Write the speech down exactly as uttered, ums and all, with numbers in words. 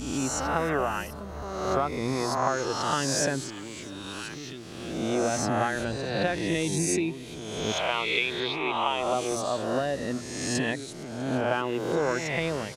East Telluride. Trucking is part of the time-sensitive U S Environmental Protection Agency, which found dangerously high levels of lead and arsenic in the Valley Floor tailing.